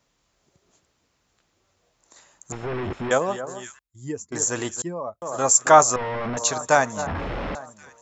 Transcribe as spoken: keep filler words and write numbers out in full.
Залетела, если залетела, рассказывала начертание.